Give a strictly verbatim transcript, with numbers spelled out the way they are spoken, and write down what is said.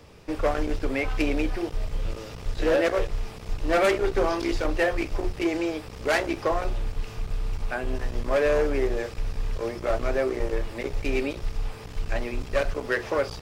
On you to make pemi too. So yeah. never never used to hungry. Sometimes we cook pemi, grind the corn, and the mother will or the grandmother will make pemi, and you eat that for breakfast.